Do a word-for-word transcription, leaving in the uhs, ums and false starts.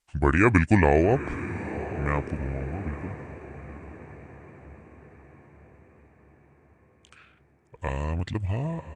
बढ़िया, बिल्कुल आओ आप, मैं आपको घुमाऊंगा बिल्कुल। आ, मतलब हाँ